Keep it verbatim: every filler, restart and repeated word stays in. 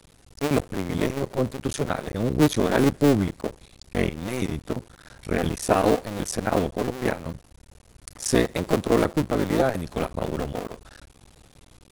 y los privilegios constitucionales. En un juicio oral y público e inédito realizado en el Senado colombiano, se encontró la culpabilidad de Nicolás Maduro Moro.